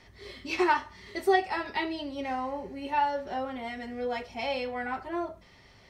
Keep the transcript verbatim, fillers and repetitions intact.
Yeah, it's like, um, I mean, you know, we have O and M and we're like, hey, we're not gonna,